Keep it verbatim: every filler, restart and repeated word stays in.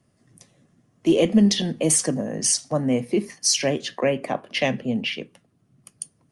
The Edmonton Eskimos won their fifth straight Grey Cup championship.